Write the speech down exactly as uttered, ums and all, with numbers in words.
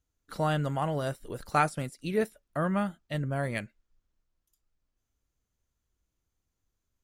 climb the monolith with classmates Edith, Irma, and Marion.